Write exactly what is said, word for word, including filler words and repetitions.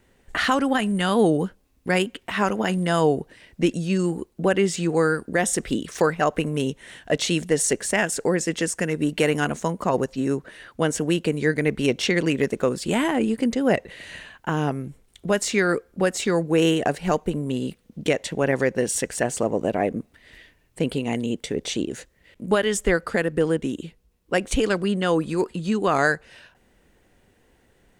How do I know, right? How do I know that you, what is your recipe for helping me achieve this success? Or is it just going to be getting on a phone call with you once a week and you're going to be a cheerleader that goes, yeah, you can do it. Um, what's your, what's your way of helping me get to whatever the success level that I'm thinking I need to achieve? What is their credibility? Like Taylor, we know you, you are